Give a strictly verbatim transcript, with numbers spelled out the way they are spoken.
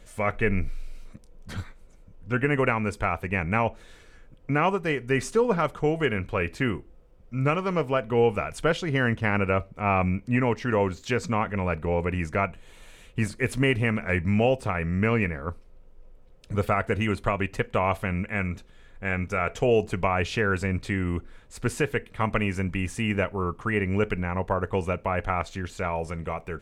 fucking, they're going to go down this path again. Now, now that they, they still have COVID in play too. None of them have let go of that, especially here in Canada. Um, you know, Trudeau's just not going to let go of it. He's got, he's, it's made him a multi-millionaire. The fact that he was probably tipped off and, and, and uh, told to buy shares into specific companies in B C that were creating lipid nanoparticles that bypassed your cells and got their